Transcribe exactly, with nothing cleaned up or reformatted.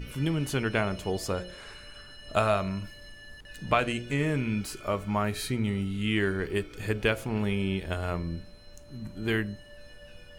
Newman Center down in Tulsa. Um, by the end of my senior year, it had definitely um, there